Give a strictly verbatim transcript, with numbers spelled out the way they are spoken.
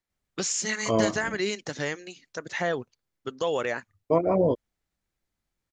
بس يعني انت اه هتعمل ايه؟ انت فاهمني، انت بتحاول، بتدور يعني. اه